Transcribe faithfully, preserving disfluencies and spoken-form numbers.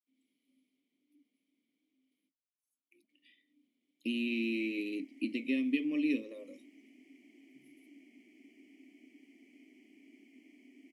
Y, y te quedan bien molidos, la verdad.